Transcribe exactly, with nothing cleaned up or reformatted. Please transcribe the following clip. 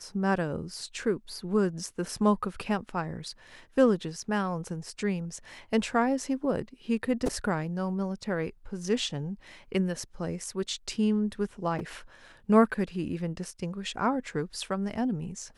fields, meadows, troops, woods, the smoke of campfires, villages, mounds, and streams, and try as he would, he could descry no military position in this place which teemed with life, nor could he even distinguish our troops from the enemy's.